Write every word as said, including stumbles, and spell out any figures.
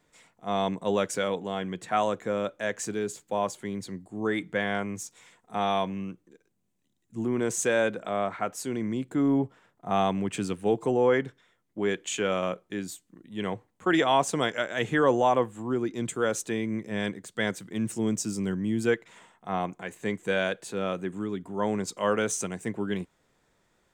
Um, Alexa outlined Metallica, Exodus, Phosphine, some great bands. Um, Luna said uh, Hatsune Miku, um, which is a Vocaloid, which uh, is, you know, pretty awesome. I, I hear a lot of really interesting and expansive influences in their music. Um, I think that uh, they've really grown as artists, and I think we're going to